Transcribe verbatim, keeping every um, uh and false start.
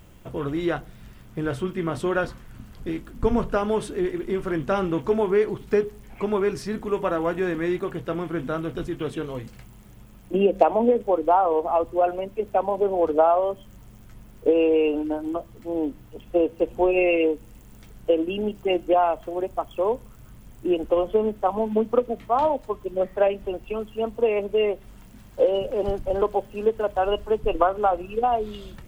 por día en las últimas horas. Eh, ¿Cómo estamos eh, enfrentando? ¿Cómo ve usted, cómo ve el Círculo Paraguayo de Médicos que estamos enfrentando esta situación hoy? Y estamos desbordados, actualmente estamos desbordados. Eh, no, no, se, se fue, el límite ya sobrepasó, y entonces estamos muy preocupados porque nuestra intención siempre es de, eh, en, en lo posible, tratar de preservar la vida y,